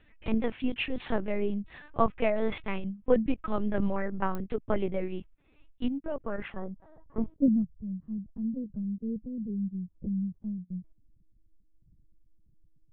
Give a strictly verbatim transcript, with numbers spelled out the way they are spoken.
and the future sovereign of Gerolstein would become the more bound to Polidori, in proportion as the doctor had undergone greater dangers in his service.